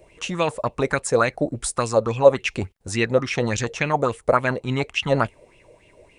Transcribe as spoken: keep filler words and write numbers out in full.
Číval v aplikaci léku Upstaza do hlavičky. Zjednodušeně řečeno byl vpraven injekčně na